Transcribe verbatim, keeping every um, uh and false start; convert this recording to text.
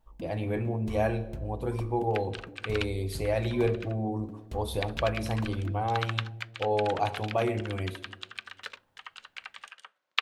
a nivel mundial, un otro equipo, eh, sea Liverpool o sea un Paris Saint-Germain o hasta un Bayern Múnich.